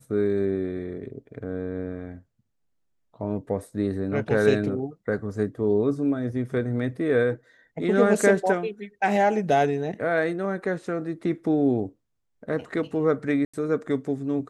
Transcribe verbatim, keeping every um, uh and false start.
ser, é, como eu posso dizer, não querendo Preconceituoso. preconceituoso, mas infelizmente é. É E porque não é você mora questão, e vive na realidade, né? é, e não é questão de tipo, é porque o povo é preguiçoso, é porque o povo não